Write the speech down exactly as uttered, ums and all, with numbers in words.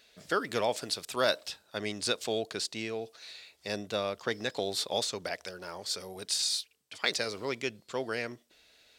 very good offensive threat. I mean, Zipfel, Castile, and uh, Craig Nichols also back there now. So it's Defiance has a really good program.